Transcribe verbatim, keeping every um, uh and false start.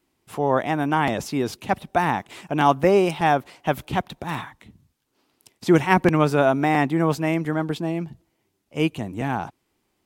for Ananias. He has kept back. And now they have, have kept back. See, what happened was a man, do you know his name? Do you remember his name? Achan, yeah.